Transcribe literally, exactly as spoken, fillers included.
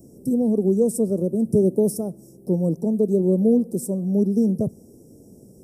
Sentimos orgullosos de repente de cosas como el cóndor y el huemul, que son muy lindas.